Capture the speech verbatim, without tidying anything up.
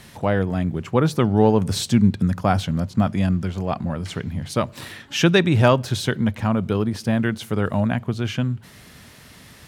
acquire language. What is the role of the student in the classroom? That's not the end. There's a lot more that's written here. So, should they be held to certain accountability standards for their own acquisition?